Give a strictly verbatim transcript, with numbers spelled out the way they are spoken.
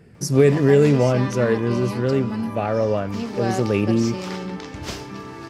This went really one. Sorry, there's this really viral one. It was a lady